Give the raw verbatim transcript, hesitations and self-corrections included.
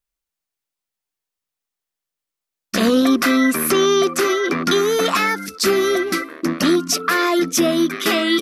A, B, C, D, E, F, G, H, I, J, K,